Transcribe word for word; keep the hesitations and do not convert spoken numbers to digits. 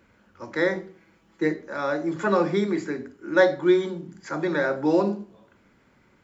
Okay, that uh, in front of him is a light green, something like a bone.